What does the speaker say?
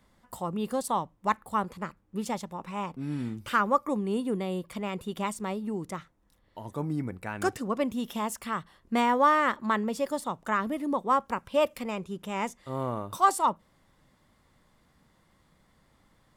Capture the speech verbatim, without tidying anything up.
ขอมีข้อสอบวัดความถนัดวิชาเฉพาะแพทย์ถามว่ากลุ่มนี้อยู่ในคะแนน ที แคส ไหมอยู่จ้ะอ๋อก็มีเหมือนกันก็ถือว่าเป็น ที แคส ค่ะแม้ว่ามันไม่ใช่ข้อสอบกลางพี่ถึงบอกว่าประเภทคะแนน ที แคส ข้อสอบ